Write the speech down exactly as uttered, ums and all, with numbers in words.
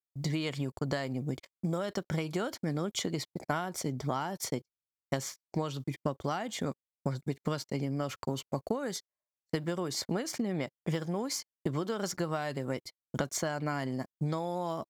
дверью куда-нибудь. Но это пройдет минут через пятнадцать-двадцать. Я, может быть, поплачу, может быть, просто немножко успокоюсь, соберусь с мыслями, вернусь и буду разговаривать рационально. Но